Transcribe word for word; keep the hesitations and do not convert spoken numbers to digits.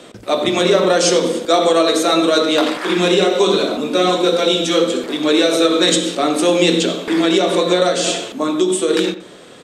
La Primăria Brașov, Gabor Alexandru Adrian, Primăria Codrea, Munteanu Cătălin George, Primăria Zărnești, Tanțău Mircea, Primăria Făgăraș, Mânduc Sorin,